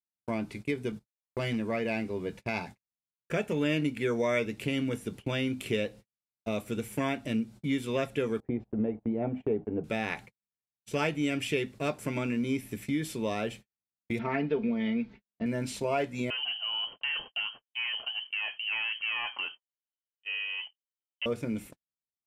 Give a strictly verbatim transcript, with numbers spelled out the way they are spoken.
front to give the plane the right angle of attack. Cut the landing gear wire that came with the plane kit uh, for the front and use a leftover piece to make the M shape in the back. Slide the M shape up from underneath the fuselage behind the wing, and then slide the M both in the front.